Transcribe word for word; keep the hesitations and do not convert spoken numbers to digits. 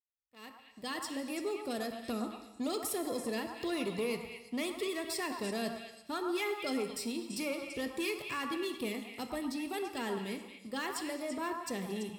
गाछ लगेबो करत तऽ लोक सब ओकरा तोड़ देत, नहीं कि रक्षा करत। हम यह कहैत छी जे प्रत्येक आदमी के अपन जीवन काल में गाछ लगेबाक चाही।